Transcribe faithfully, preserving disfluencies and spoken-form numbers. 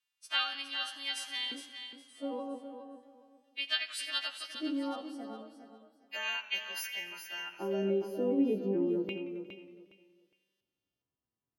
Stále není vlastně jasné, je ta ekosystéma takto samotná. Ta ekosystéma, ale nejsou jedinou.